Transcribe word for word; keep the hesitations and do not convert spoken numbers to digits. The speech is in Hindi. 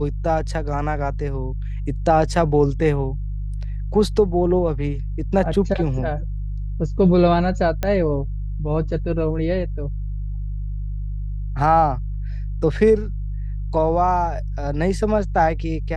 हो, इतना अच्छा गाना गाते हो, इतना अच्छा बोलते हो, कुछ तो बोलो अभी, इतना चुप अच्छा क्यों हो? अच्छा, उसको बुलवाना चाहता है वो, बहुत चतुर रमणी है ये तो। हाँ, तो फिर कौवा अ, नहीं समझता है कि क्या